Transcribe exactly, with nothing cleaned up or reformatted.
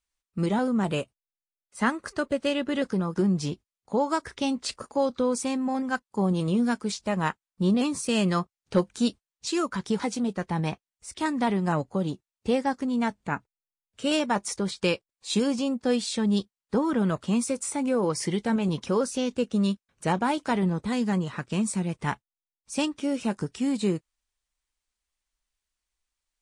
村生まれ。サンクトペテルブルクの軍事、工学建築高等専門学校に入学したが、にねん生の時、詩を書き始めたため、スキャンダルが起こり、停学になった。刑罰として、囚人と一緒に道路の建設作業をするために強制的にザバイカルの大河に派遣された。せんきゅうひゃくきゅうじゅう